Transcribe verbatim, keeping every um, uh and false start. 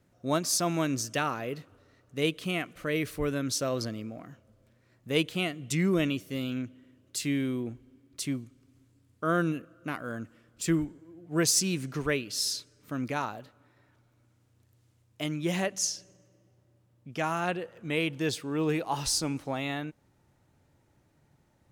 Once someone's died, they can't pray for themselves anymore. They can't do anything to, to earn, not earn, to receive grace from God. And yet, God made this really awesome plan.